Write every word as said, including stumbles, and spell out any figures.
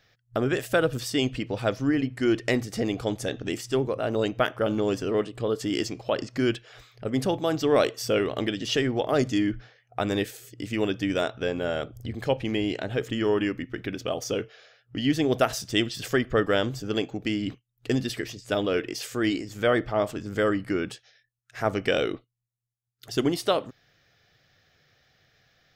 I'm a bit fed up of seeing people have really good, entertaining content, but they've still got that annoying background noise, their audio quality isn't quite as good. I've been told mine's alright, so I'm going to just show you what I do, and then if, if you want to do that, then uh, you can copy me, and hopefully your audio will be pretty good as well. So we're using Audacity, which is a free program, so the link will be in the description to download. It's free, it's very powerful, it's very good. Have a go. So when you start